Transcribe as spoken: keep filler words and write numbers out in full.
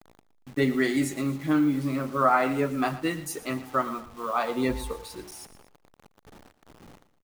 they raise income using a variety of methods and from a variety of sources.